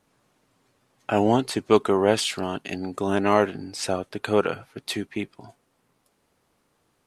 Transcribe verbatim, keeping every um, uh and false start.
I want to book a restaurant in Glenarden, South Dakota for two people.